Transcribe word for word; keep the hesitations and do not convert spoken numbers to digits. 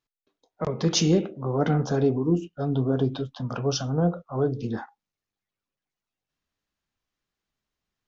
Hautetsiek gobernantzari buruz landu behar dituzten proposamenak hauek dira.